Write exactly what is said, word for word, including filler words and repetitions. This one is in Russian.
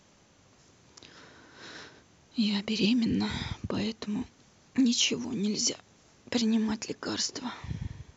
Я беременна поэтому ничего нельзя принимать лекарства